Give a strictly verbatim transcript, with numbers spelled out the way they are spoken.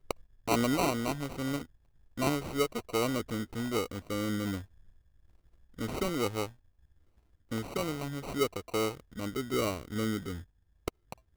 Anoma a n'ahosuo no n'ahosuo yɛ kɔkɔɔ na tuntum wɔ nsuo no mu. Nsuo no wɔ hɔ. Nsuo no n'ahosuo yɛ kɔkɔɔ na dodoɔ a n'ani dum.